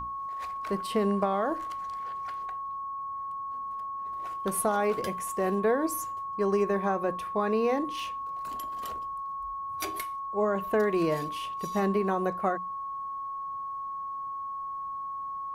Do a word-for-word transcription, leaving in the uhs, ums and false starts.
the chin bar, the side extenders. You'll either have a twenty inch or a thirty inch, depending on the cart.